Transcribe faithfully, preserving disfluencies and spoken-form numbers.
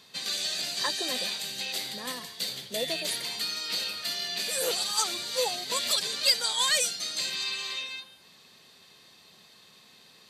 あくまでまあめでですから。うわ、もう向こうに行けない。